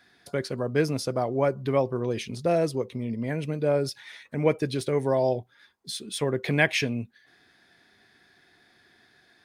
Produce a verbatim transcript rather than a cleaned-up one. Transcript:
aspects of our business about what developer relations does, what community management does, and what the just overall s- sort of connection